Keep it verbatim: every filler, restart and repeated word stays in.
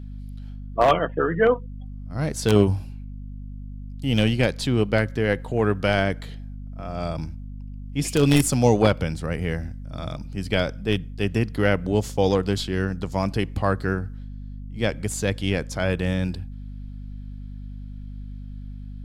All right, here we go. All right, so, you know, you got Tua back there at quarterback. Um, he still needs some more weapons right here. Um, he's got they they did grab Will Fuller this year, Devontae Parker. You got Gesicki at tight end.